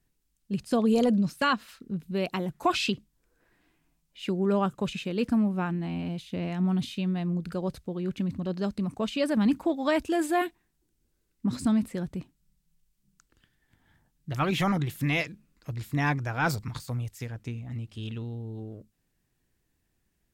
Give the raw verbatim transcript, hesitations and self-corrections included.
ליצור ילד נוסף, ועל הקושי, שהוא לא רק קושי שלי כמובן, שהמון נשים מאותגרות פוריות שמתמודדות עם הקושי הזה, ואני קוראת לזה מחסום יצירתי. דבר ראשון, עוד לפני, עוד לפני ההגדרה הזאת, מחסום יצירתי, אני כאילו